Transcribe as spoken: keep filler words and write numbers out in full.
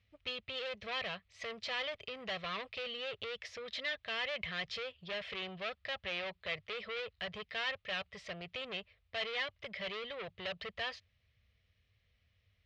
P P A द्वारा संचालित इन दवाओं के लिए एक सूचना कार्य ढांचे या फ्रेमवर्क का प्रयोग करते हुए अधिकार प्राप्त समिति ने पर्याप्त घरेलू उपलब्धता